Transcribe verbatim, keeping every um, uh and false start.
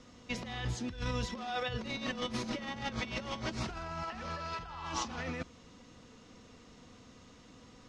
That moves were a little scary. All the stars shining.